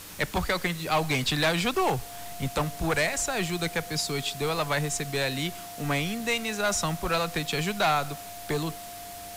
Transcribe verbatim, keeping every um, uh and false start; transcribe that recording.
é porque alguém te lhe ajudou. Então, por essa ajuda que a pessoa te deu, ela vai receber ali uma indenização por ela ter te ajudado, pelo